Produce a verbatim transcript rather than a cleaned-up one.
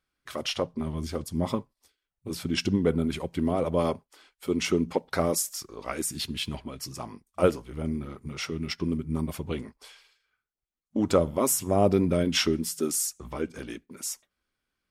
gequatscht habe, ne, was ich halt so mache. Das ist für die Stimmbänder nicht optimal, aber für einen schönen Podcast reiße ich mich nochmal zusammen. Also, wir werden eine, eine schöne Stunde miteinander verbringen. Uta, was war denn dein schönstes Walderlebnis?